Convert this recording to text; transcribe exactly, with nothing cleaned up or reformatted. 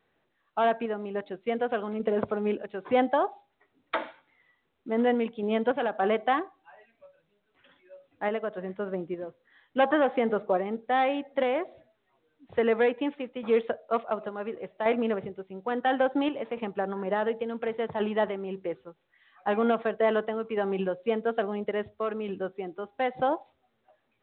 Ahora pido mil ochocientos, algún interés por mil ochocientos. Vendo en mil quinientos a la paleta. A L cuatrocientos veintidós. Lote doscientos cuarenta y tres. Celebrating fifty years of Automobile Style, mil novecientos cincuenta al dos mil. Es ejemplar numerado y tiene un precio de salida de mil pesos. Alguna oferta ya lo tengo y pido mil doscientos. Algún interés por mil doscientos pesos.